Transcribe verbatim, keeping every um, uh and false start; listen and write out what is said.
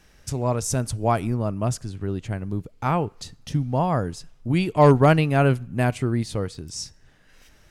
makes a lot of sense why Elon Musk is really trying to move out to Mars. We are running out of natural resources.